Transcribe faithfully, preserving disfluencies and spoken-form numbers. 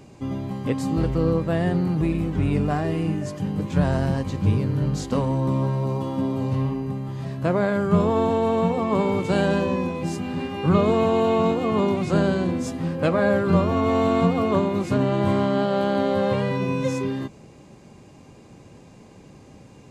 It's little then we realized the tragedy in store. There were roses, roses, there were roses.